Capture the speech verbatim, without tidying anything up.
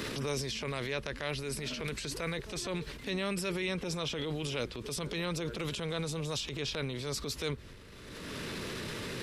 Woda zniszczona wiata, każdy zniszczony przystanek to są pieniądze wyjęte z naszego budżetu. To są pieniądze, które wyciągane są z naszej kieszeni. W związku z tym